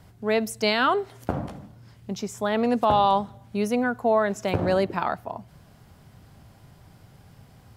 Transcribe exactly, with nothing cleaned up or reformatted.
ribs down, and she's slamming the ball, using her core and staying really powerful.